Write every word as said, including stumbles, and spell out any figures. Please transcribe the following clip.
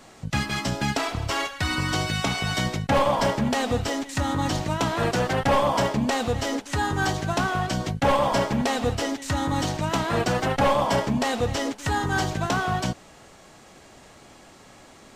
Never been so much fun. Never been so much fun. Never been so much fun. Never been so much fun.